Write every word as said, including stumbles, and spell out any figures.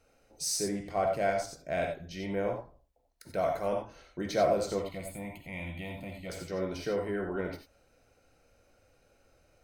city podcast at gmail dot com. Reach out, let us know what you guys think. And again, thank you guys for joining the show here. We're going to